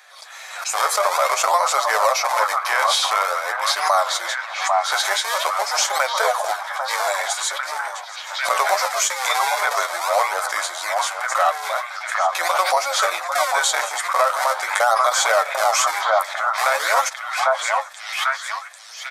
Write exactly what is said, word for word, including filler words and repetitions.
Στο δεύτερο μέρος έχω να σας διαβάσω μερικές ε, επισημάνσεις σε σχέση με το πόσο συμμετέχουν οι νέοι στις εκλογές. Με το πόσο τους συγκινούν, παιδί μου, όλη αυτή η συζήτηση που κάνουμε και με το πόσες ελπίδες έχεις πραγματικά να σε ακούσει, να νιώσεις.